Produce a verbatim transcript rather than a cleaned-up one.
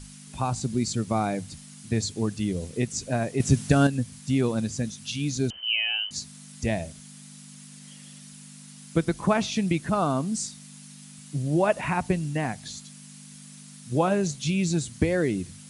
possibly survived this ordeal. It's uh, it's a done deal in a sense. Jesus yeah. is dead. But the question becomes, what happened next? Was Jesus buried?